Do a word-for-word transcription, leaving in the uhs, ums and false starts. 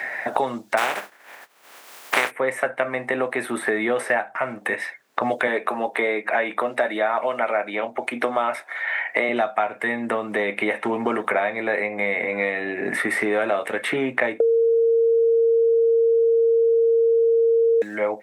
contar qué fue exactamente lo que sucedió, o sea, antes. Como que, como que ahí contaría o narraría un poquito más eh, la parte en donde que ella estuvo involucrada en el, en, en el suicidio de la otra chica y luego